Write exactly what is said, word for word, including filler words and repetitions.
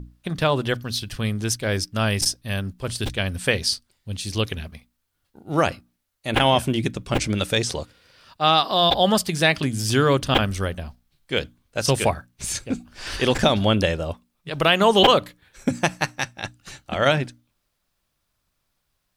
I can tell the difference between this guy's nice and punch this guy in the face when she's looking at me. Right. And how often do you get the punch him in the face look? Uh, uh, almost exactly zero times right now. Good. That's so good. far. Yeah. It'll come one day, though. Yeah, but I know the look. All right.